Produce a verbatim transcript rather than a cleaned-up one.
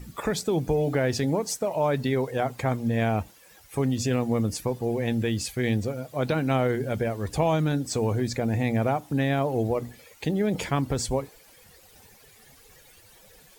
crystal ball gazing, what's the ideal outcome now for New Zealand women's football and these ferns? I don't know about retirements or who's going to hang it up now or what. Can you encompass what?